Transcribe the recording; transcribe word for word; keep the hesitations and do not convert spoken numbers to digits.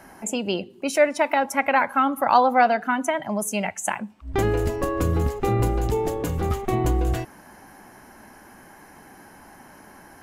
T V. Be sure to check out Tekka dot com for all of our other content, and we'll see you next time.